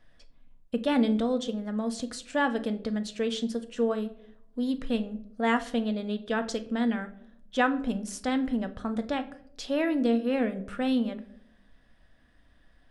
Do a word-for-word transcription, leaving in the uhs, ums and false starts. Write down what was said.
again indulging in the most extravagant demonstrations of joy, weeping, laughing in an idiotic manner, jumping, stamping upon the deck, tearing their hair and praying and